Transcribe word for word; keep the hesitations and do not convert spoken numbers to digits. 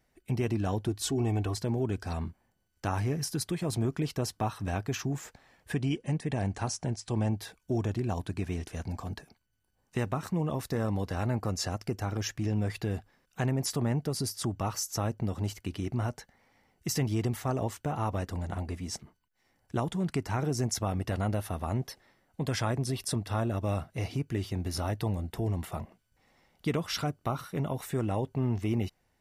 in der die Laute zunehmend aus der Mode kamen. Daher ist es durchaus möglich, dass Bach Werke schuf, für die entweder ein Tasteninstrument oder die Laute gewählt werden konnte. Wer Bach nun auf der modernen Konzertgitarre spielen möchte, einem Instrument, das es zu Bachs Zeiten noch nicht gegeben hat, ist in jedem Fall auf Bearbeitungen angewiesen. Laute und Gitarre sind zwar miteinander verwandt, unterscheiden sich zum Teil aber erheblich in Besaitigung und Tonumfang. Jedoch schreibt Bach in auch für Lauten wenig.